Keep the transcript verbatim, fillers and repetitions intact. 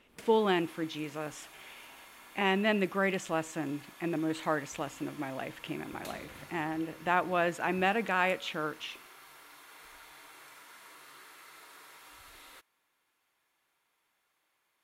full end for Jesus. And then the greatest lesson and the most hardest lesson of my life came in my life. And that was, I met a guy at church.